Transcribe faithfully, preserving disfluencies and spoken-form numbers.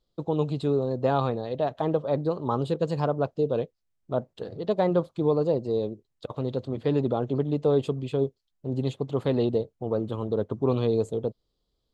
কোনো কিছু দেওয়া হয় না, এটা কাইন্ড অফ একজন মানুষের কাছে খারাপ লাগতেই পারে। বাট এটা কাইন্ড অফ কি বলা যায় যে যখন এটা তুমি ফেলে দিবে, আলটিমেটলি তো এইসব বিষয় জিনিসপত্র ফেলেই দেয়। মোবাইল যখন ধর একটা পুরনো হয়ে গেছে, ওটা